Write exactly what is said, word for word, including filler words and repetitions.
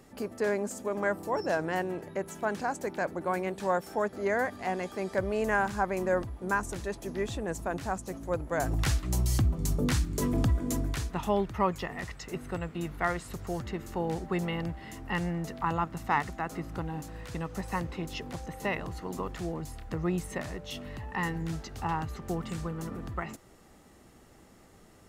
Keep doing swimwear for them, and it's fantastic that we're going into our fourth year, and I think Amina having their massive distribution is fantastic for the brand. The whole project is going to be very supportive for women, and I love the fact that it's going to, you know, percentage of the sales will go towards the research and uh, supporting women with breast